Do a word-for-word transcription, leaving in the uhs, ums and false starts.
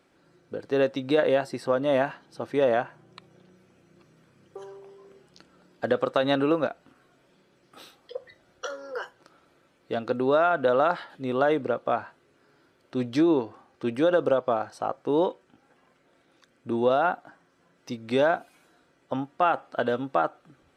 Berarti ada tiga ya siswanya ya, Sofia ya. Ada pertanyaan dulu nggak? Enggak. Yang kedua adalah nilai berapa? tujuh. tujuh ada berapa? satu, dua, tiga, empat. Ada empat.